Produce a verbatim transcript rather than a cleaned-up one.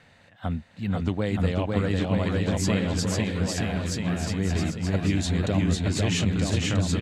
And you know and the way and they the operate, the way they operate, really abusing a dominant position.